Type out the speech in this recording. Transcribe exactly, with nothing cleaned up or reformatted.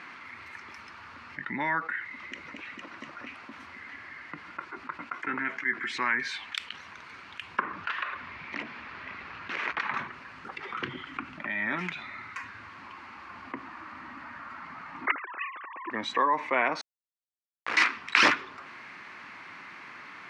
Make a mark. Doesn't have to be precise. And we're going to start off fast.